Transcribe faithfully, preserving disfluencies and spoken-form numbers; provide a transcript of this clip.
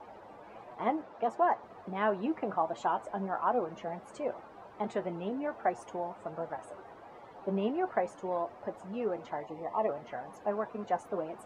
And guess what? Now you can call the shots on your auto insurance too. Enter the Name Your Price tool from Progressive. The Name Your Price tool puts you in charge of your auto insurance by working just the way it's